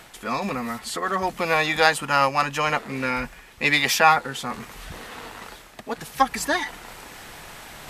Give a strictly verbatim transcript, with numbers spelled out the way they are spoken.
film, and I'm uh, sort of hoping uh, you guys would uh, want to join up and uh, maybe get a shot or something. What the fuck is that?